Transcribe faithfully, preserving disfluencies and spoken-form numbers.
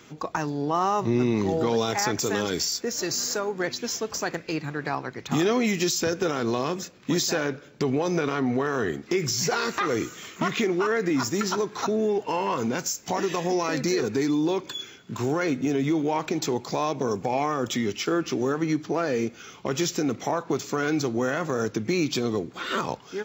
I love mm, the gold, gold accents accent. Are nice. This is so rich. This looks like an eight hundred dollar guitar. You know what you just said that I loved? You What's said that? The one that I'm wearing. Exactly. You can wear these. These look cool on. That's part of the whole idea. They look great. You know, you walk into a club or a bar or to your church or wherever you play, or just in the park with friends or wherever at the beach, and they'll go, wow. You're